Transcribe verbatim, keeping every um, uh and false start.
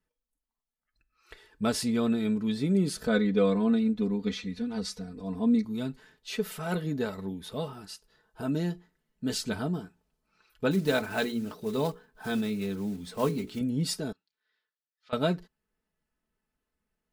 مسیحیان امروزی نیز خریداران این دروغ شیطان هستند. آنها میگویند چه فرقی در روزها هست، همه مثل همند. ولی در حریم خدا همه روزها یکی نیستند. فقط